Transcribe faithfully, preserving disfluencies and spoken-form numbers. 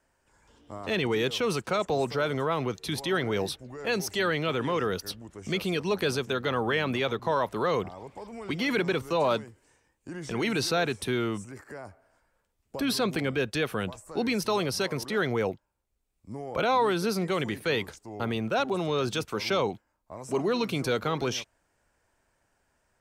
Anyway, it shows a couple driving around with two steering wheels and scaring other motorists, making it look as if they're gonna ram the other car off the road. We gave it a bit of thought, and we've decided to do something a bit different. We'll be installing a second steering wheel. But ours isn't going to be fake. I mean, that one was just for show. What we're looking to accomplish